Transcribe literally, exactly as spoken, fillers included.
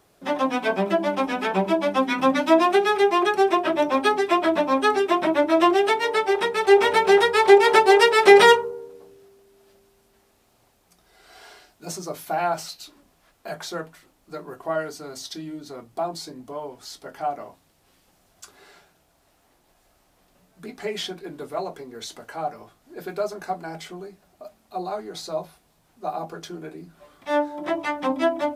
This is a fast excerpt that requires us to use a bouncing bow spiccato. Be patient in developing your spiccato. If it doesn't come naturally, allow yourself the opportunity